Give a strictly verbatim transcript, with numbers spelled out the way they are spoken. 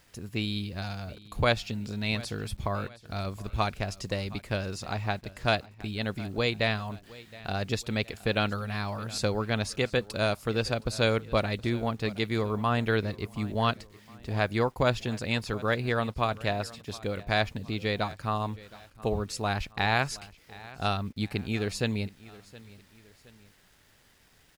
the uh, questions and answers part of the podcast today because I had to cut the interview way down uh, just to make it fit under an hour. So we're going to skip it uh, for this episode, but I do want to give you a reminder that if you want to have your questions answered right here on the podcast, just go to passionatedj.com forward slash ask. Um, you can either send me an